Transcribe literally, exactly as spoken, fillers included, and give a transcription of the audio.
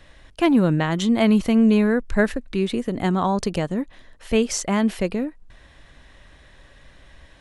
Can you imagine anything nearer perfect beauty than Emma altogether, face and figure?